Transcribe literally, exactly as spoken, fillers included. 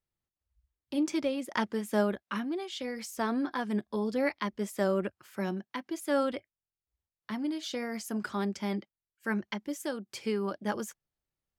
In today's episode, I'm going to share some of an older episode from episode, I'm going to share some content from episode two that was